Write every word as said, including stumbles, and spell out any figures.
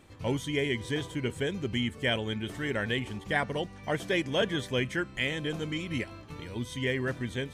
O C A exists to defend the beef cattle industry at our nation's capital, our state legislature, and in the media. The O C A represents